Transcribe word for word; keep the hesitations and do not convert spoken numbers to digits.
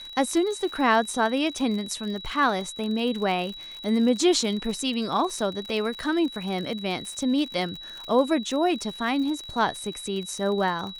As soon as the crowd saw the attendants from the palace, they made way, and the magician, perceiving also that they were coming for him, advanced to meet them, overjoyed to find his plot succeed so well.